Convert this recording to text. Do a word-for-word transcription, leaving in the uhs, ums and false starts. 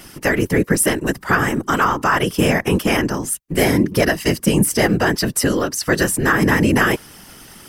thirty-three percent with Prime on all body care and candles. Then get a fifteen stem bunch of tulips for just nine ninety-nine.